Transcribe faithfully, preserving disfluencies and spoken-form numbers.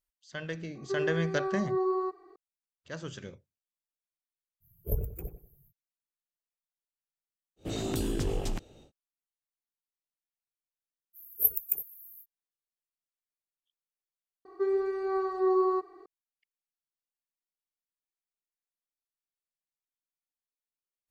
Sunday की Sunday में करते हैं, क्या सोच रहे हो?